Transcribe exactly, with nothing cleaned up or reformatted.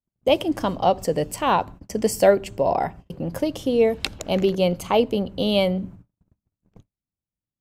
they can come up to the top to the search bar. You can click here and begin typing in